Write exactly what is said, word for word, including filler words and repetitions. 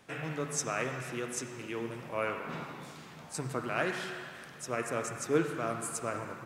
hundertzweiundvierzig Millionen Euro. Zum Vergleich, zweitausendzwölf waren es zweihundertneun